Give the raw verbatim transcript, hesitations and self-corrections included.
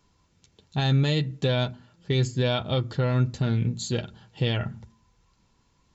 I made his acquaintance here.